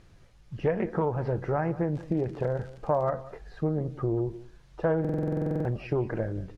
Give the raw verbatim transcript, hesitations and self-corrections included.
Jericho has a drive-in theatre, park, swimming pool, town and showground.